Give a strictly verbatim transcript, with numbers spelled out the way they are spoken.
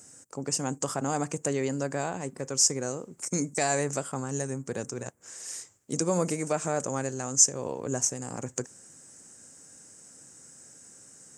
como que se me antoja, ¿no? Además que está lloviendo acá, hay catorce grados, cada vez baja más la temperatura. ¿Y tú como que vas a tomar en la once o la cena respecto?